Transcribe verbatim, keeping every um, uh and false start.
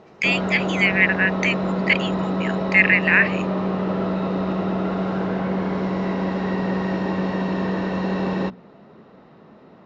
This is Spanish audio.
tengas y de verdad te guste y obvio te relaje.